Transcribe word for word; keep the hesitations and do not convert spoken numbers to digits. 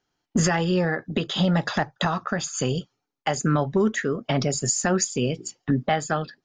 Zaire became a kleptocracy as Mobutu and his associates embezzled